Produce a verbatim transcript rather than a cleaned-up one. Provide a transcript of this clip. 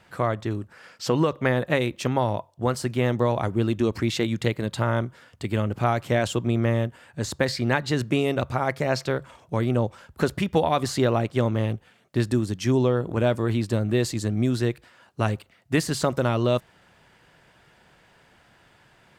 car dude. So look, man, hey, Jamal, once again, bro, I really do appreciate you taking the time to get on the podcast with me, man, especially not just being a podcaster or, you know, because people obviously are like, yo, man, this dude's a jeweler, whatever. He's done this. He's in music. Like, this is something I love.